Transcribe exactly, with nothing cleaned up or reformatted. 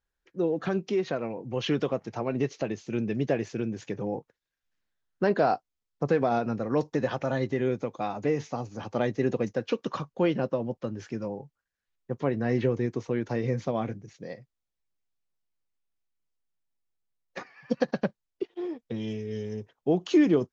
の関係者の募集とかってたまに出てたりするんで見たりするんですけど、なんか、例えば、なんだろう、ロッテで働いてるとか、ベイスターズで働いてるとか言ったらちょっとかっこいいなとは思ったんですけど、やっぱり内情で言うとそういう大変さはあるんですね。えー、お給料